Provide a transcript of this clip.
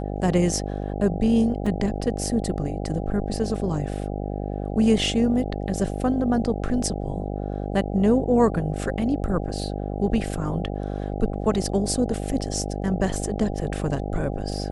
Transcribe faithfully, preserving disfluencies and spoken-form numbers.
that is, a being adapted suitably to the purposes of life, we assume it as a fundamental principle that no organ for any purpose will be found but what is also the fittest and best adapted for that purpose.